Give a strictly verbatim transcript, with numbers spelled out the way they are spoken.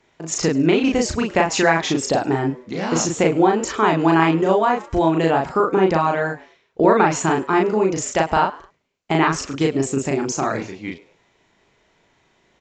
to maybe this week that's your action step, man. Yeah. Is to say one time when I know I've blown it, I've hurt my daughter or my son, I'm going to step up and ask forgiveness and say, I'm sorry. That's a huge